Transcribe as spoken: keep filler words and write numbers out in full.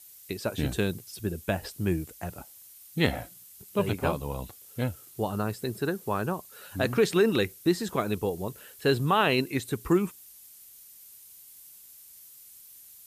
it's actually yeah. turned to be the best move ever. Yeah, lovely part go. of the world. Yeah. What a nice thing to do. Why not? Mm-hmm. Uh, Chris Lindley, this is quite an important one, says, mine is to prove